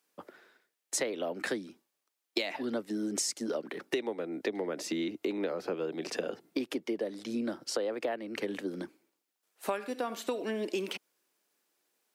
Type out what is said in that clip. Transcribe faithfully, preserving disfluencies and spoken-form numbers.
taler om krig. Ja. Uden at vide en skid om det. Det må man, det må man sige. Ingen af os har været i militæret. Ikke det, der ligner. Så jeg vil gerne indkalde et vidne. Folkedomstolen indkalder